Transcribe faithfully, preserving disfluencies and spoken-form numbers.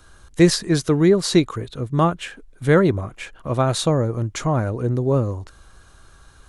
This is the real secret of much, very much, of our sorrow and trial in the world.